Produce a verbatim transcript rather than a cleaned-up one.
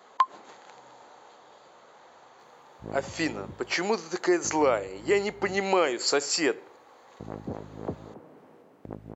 Афина, почему ты такая злая? Я не понимаю, сосед.